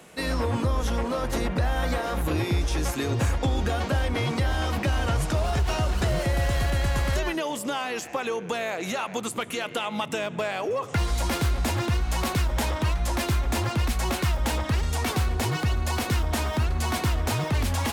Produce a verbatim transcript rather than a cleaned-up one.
Умножил, но тебя я вычислил. Угадай меня в городской толпе. Ты меня узнаешь по любе. Я буду с пакетом АТБ. Ух!